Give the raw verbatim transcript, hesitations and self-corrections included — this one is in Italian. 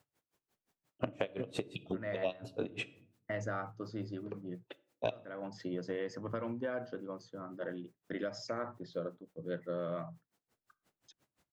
Non c'è grossetti differenza, dici. Esatto, sì, sì, quindi eh. te la consiglio. Se, se vuoi fare un viaggio ti consiglio di andare lì, per rilassarti, soprattutto per... Uh,